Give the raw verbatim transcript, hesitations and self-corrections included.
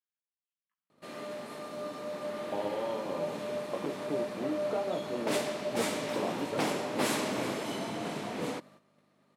어, 아, 그, 그 물가가 그, 뭐, 좀 안 비싸요?